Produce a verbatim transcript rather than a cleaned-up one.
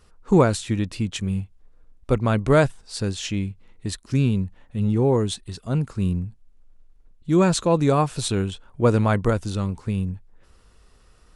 Who asked you to teach me? But my breath, says she, is clean, and yours is unclean. You ask all the officers whether my breath is unclean.